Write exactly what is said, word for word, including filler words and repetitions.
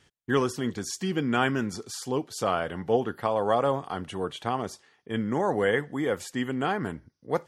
You're listening to Stephen Nyman's Slopeside in Boulder, Colorado. I'm George Thomas. In Norway, we have Stephen Nyman. What